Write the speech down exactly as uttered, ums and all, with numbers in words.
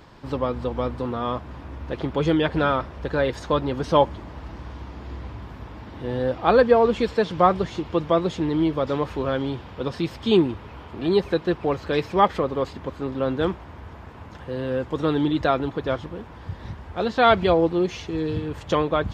bardzo, bardzo, bardzo na takim poziomie jak na te kraje wschodnie wysokim. Ale Białoruś jest też bardzo, pod bardzo silnymi, wiadomo, wpływami rosyjskimi. I niestety Polska jest słabsza od Rosji pod tym względem, pod względem militarnym chociażby. Ale trzeba Białoruś wciągać